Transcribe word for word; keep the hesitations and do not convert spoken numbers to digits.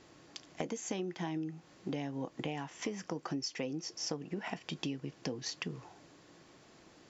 At the same time, there, were, there are physical constraints, so you have to deal with those too.